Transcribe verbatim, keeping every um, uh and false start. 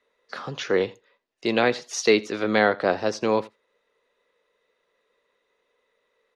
country, the United States of America, has no